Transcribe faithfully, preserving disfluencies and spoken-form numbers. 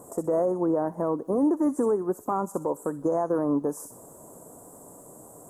Today, we are held individually responsible for gathering this